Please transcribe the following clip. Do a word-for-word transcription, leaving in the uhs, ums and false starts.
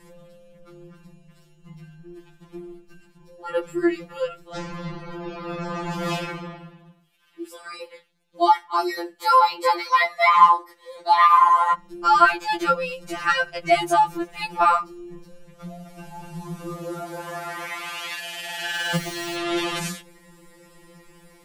What a pretty beautiful. I'm sorry. What are you doing to me, my milk? Ah! I did a week to have a dance off with Ping Pong.